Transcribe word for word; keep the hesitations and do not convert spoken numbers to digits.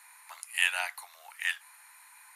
Era como el